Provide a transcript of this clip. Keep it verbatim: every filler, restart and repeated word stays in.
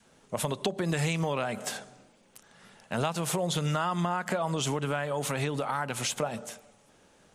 waarvan de top in de hemel reikt. En laten we voor ons een naam maken, anders worden wij over heel de aarde verspreid.